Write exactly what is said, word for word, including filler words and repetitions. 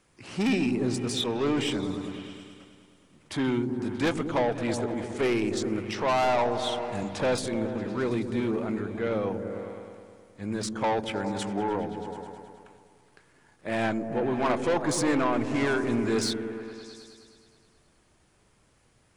He is the solution to the difficulties that we face and the trials and testing that we really do undergo in this culture, in this world. And what we want to focus in on here in this